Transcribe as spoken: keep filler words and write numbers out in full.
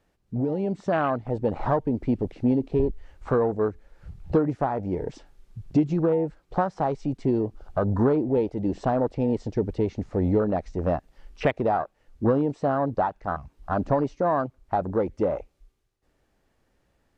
Williams Sound has been helping people communicate for over thirty-five years. DigiWave plus I C two, a great way to do simultaneous interpretation for your next event. Check it out, williams sound dot com. I'm Tony Strong. Have a great day.